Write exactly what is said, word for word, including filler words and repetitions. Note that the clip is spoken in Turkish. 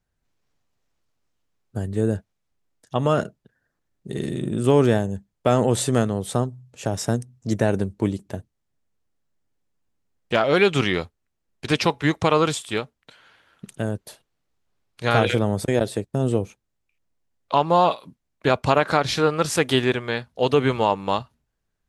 Bence de. Ama e, zor yani. Ben Osimhen olsam şahsen giderdim bu ligden. Ya öyle duruyor. Bir de çok büyük paralar istiyor. Evet. Yani Karşılaması gerçekten zor. ama ya para karşılanırsa gelir mi? O da bir muamma.